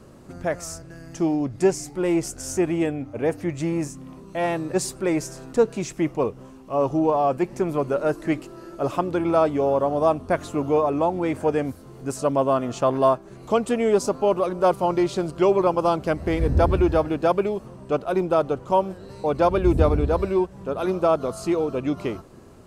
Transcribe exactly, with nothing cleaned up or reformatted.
Pecs to displaced Syrian refugees and displaced Turkish people uh, who are victims of the earthquake. Alhamdulillah, your Ramadan packs will go a long way for them this Ramadan, inshallah. Continue your support of Al-Imdad Foundation's Global Ramadan campaign at w w w dot al imdad dot com or w w w dot al imdad dot co dot u k.